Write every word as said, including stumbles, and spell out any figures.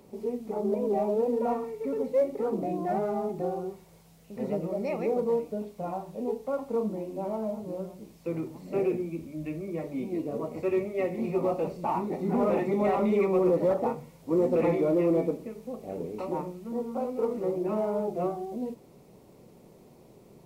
C'est caminando, eu estou caminando. Solo, solo il mio amico, solo il mio amico vuole stare, solo il mio amico vuole stare. Una traduzione, una traduzione.